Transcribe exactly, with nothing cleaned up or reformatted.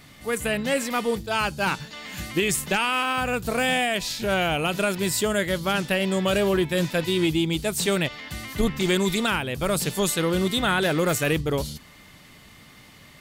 Questa è l'ennesima puntata di Star Trash, la trasmissione che vanta innumerevoli tentativi di imitazione, tutti venuti male, però se fossero venuti male allora sarebbero